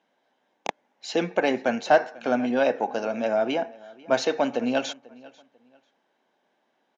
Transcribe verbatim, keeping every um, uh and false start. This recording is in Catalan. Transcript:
Sempre he pensat que la millor època de la meva àvia va ser quan tenia els